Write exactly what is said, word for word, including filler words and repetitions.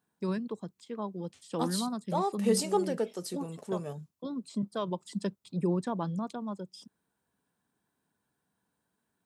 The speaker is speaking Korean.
여행도 같이 가고 와 진짜 아 얼마나 진짜? 배신감 재밌었는지. 들겠다 어 지금 진짜 그러면. 어 진짜 막 진짜 여자 만나자마자 진